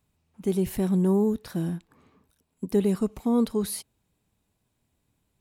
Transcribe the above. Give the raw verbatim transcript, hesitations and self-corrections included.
de les faire nôtres, de les reprendre aussi